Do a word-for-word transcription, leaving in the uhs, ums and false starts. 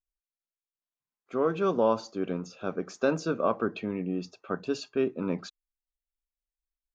Georgia law students have extensive opportunities to participate in extracurricular activities.